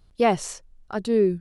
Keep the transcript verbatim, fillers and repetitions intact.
Yes, I do.